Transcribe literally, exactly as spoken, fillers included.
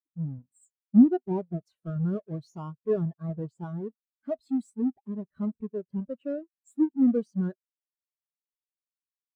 hands. Need a bed that's firmer or softer on either side? Helps you sleep at a comfortable temperature? Sleep Number Smart